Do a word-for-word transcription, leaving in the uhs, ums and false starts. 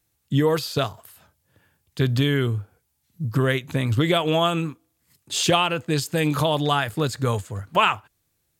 yourself to do great things. We got one shot at this thing called life. Let's go for it. Wow.